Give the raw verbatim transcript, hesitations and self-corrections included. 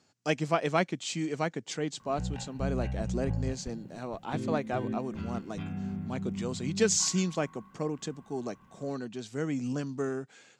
like if I if I could choose if I could trade spots with somebody like athleticness, and how I feel like I, I would want like Michael Joseph. He just seems like a prototypical like corner, just very limber,